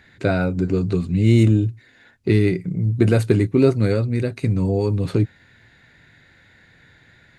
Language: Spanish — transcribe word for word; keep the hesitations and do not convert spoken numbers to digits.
la de los dos mil. Eh, las películas nuevas, mira que no, no soy